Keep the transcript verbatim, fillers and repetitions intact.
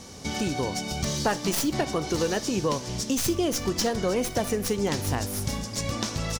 Participa con tu donativo y sigue escuchando estas enseñanzas.